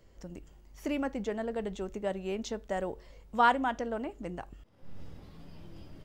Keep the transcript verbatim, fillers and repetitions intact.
శ్రీమతి జొన్నలగడ్డ జ్యోతి గారు ఏం చెప్తారో వారి మాటల్లోనే విందాం.